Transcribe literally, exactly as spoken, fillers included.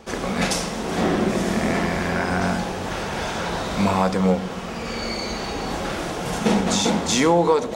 けどね。まあでも需要が